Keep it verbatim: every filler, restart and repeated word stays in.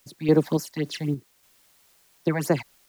It's beautiful stitching. There was a